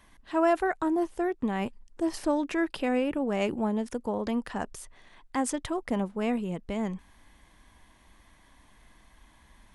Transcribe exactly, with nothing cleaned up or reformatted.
However, on the third night, the soldier carried away one of the golden cups as a token of where he had been.